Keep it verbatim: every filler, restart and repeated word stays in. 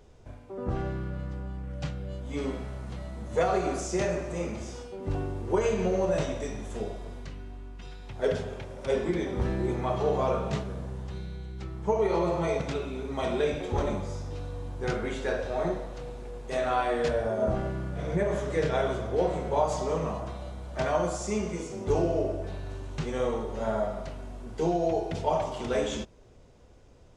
You value certain things way more than you did before. I, I really, with my whole heart, probably I was in my, my late twenties that I reached that point, and I, uh, I never forget, I was walking Barcelona, and I was seeing this door, you know, uh, door articulation.